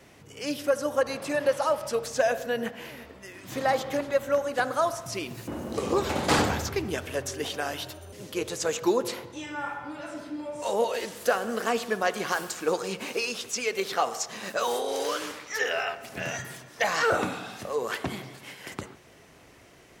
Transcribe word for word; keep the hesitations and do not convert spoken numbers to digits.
Ich versuche, die Türen des Aufzugs zu öffnen. Vielleicht können wir Flori dann rausziehen. Oh, das ging ja plötzlich leicht. Geht es euch gut? Ja, nur dass ich muss. Oh, dann reich mir mal die Hand, Flori. Ich ziehe dich raus. Und... Äh, äh, oh.